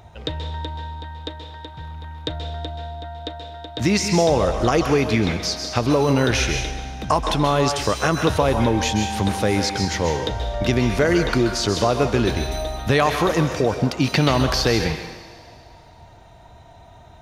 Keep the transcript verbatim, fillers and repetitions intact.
These smaller, lightweight units have low inertia, optimized for amplified motion from phase control, giving very good survivability. They offer important economic saving.